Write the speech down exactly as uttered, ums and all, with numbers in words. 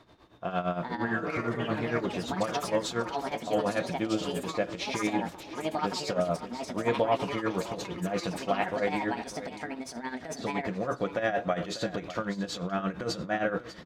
uh, rear curving here, which is much closer. All I have to do is I just have to shave this uh, rib off of here. We're supposed to be nice and flat right here. So we can work with that by just simply turning this around. It doesn't matter